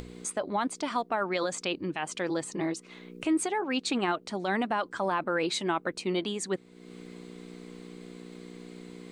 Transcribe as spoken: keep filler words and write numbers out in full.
that wants to help our real estate investor listeners consider reaching out to learn about collaboration opportunities with